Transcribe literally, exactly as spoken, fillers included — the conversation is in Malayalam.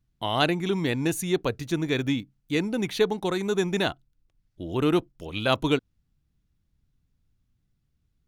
ആരെങ്കിലും എൻ.എസ്.ഇ.യെ പറ്റിച്ചെന്ന് കരുതി എന്റെ നിക്ഷേപം കുറയുന്നതെന്തിനാ? ഓരോരോ പൊല്ലാപ്പുകൾ!